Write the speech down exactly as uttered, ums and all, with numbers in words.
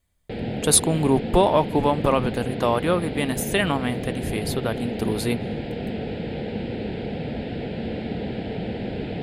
Ciascun gruppo occupa un proprio territorio che viene strenuamente difeso dagli intrusi.